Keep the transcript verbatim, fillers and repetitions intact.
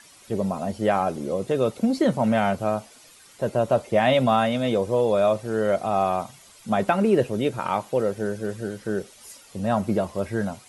这个马来西亚旅游，这个通信方面它它它它便宜吗？因为有时候我要是啊、呃、买当地的手机卡，或者是是是是怎么样比较合适呢？